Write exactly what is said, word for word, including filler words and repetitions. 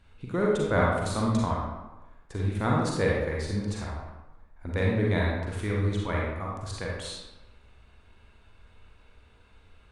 He groped about for some time, till he found the staircase in the tower, and then began to feel his way up the steps.